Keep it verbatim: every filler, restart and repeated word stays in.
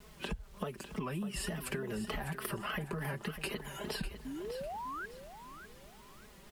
like lice after an attack from hyperactive kittens.